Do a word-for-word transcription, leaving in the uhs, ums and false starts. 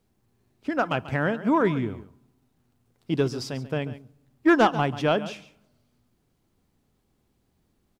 You're not my parent. Who are you? He does the same thing. You're not my judge.